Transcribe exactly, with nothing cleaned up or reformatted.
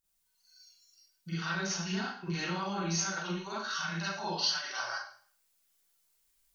Bigarren zatia geroago Eliza Katolikoak jarritako osaketa da.